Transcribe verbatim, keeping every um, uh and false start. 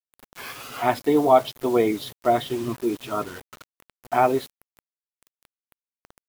As they watched the waves crashing into each other, Alice